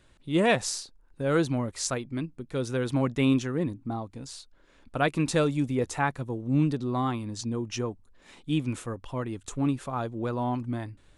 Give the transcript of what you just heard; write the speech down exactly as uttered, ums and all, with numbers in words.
Yes, there is more excitement because there is more danger in it, Malchus. But I can tell you the attack of a wounded lion is no joke, even for a party of twenty-five well-armed men.